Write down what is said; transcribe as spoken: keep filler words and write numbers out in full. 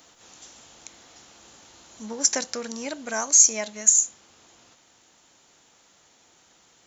бустер турнир брал сервис